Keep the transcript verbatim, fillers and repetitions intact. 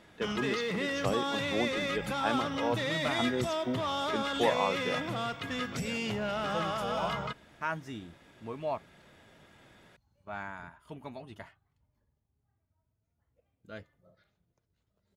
der Bundespolizei und wohnt in ihrem Heimatort Handelsbuch in Vorarlberg. Han gì, mối mọt và không cong võng gì cả. Đây.